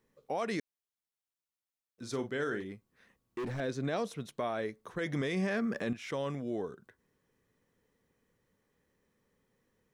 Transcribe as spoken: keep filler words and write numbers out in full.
audio Zoberry, it has announcements by Craig Mayhem and Sean Ward.